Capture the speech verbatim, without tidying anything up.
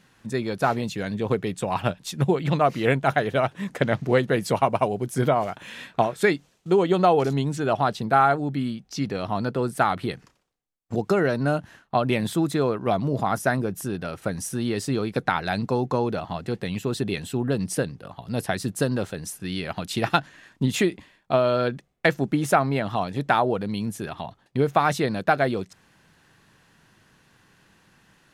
这个诈骗集团就会被抓了。如果用到别人，大概也可能不会被抓吧，我不知道了。好，所以如果用到我的名字的话，请大家务必记得哈，那都是诈骗。我个人呢，哦，脸书只有阮慕骅三个字的粉丝页是有一个打蓝勾勾的哈，就等于说是脸书认证的哈，那才是真的粉丝页哈。其他你去呃 F B 上面哈，去打我的名字哈，你会发现呢，大概有